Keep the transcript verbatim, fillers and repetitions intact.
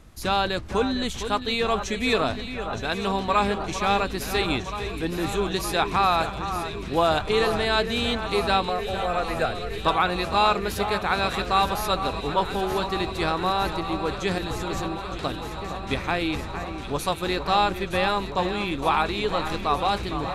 رسالة كلش خطيرة وكبيرة بأنهم رهن إشارة السيد بالنزول للساحات وإلى الميادين إذا ما أمر بذلك. طبعا الإطار مسكت على خطاب الصدر ومفوت الاتهامات اللي وجهها للثلث المحتل، بحيث وصف الإطار في بيان طويل وعريض الخطابات المحتلة